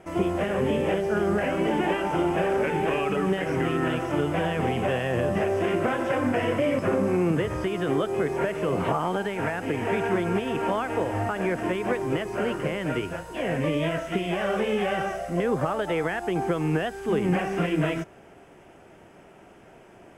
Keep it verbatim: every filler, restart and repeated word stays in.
He gets around and down and Nestle makes the very best. Nestle Crunch and Baby Ruth. This season, look for special holiday wrapping featuring me, Farfel, on your favorite Nestle candy. N E S T L E S. New holiday wrapping from Nestle. Nestle makes